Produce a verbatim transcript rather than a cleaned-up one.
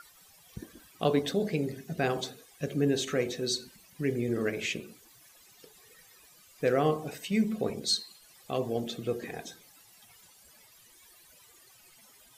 I'll be talking about administrators' remuneration. There are a few points I'll want to look at.